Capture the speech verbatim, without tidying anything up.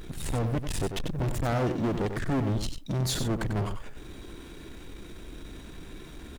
Verwitwet befahl ihr der König, ihn zurück nach